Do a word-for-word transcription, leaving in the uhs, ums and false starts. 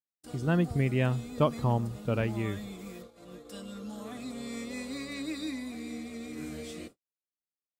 islamic media dot com dot a u.